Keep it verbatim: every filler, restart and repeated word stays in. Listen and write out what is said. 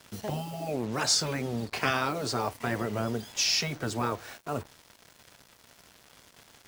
Ball, rustling cows, our favourite moment. Sheep as well.